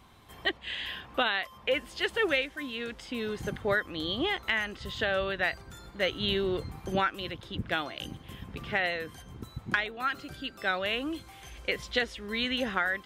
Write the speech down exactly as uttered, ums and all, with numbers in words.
But it's just a way for you to support me and to show that that you want me to keep going, because I want to keep going. It's just really hard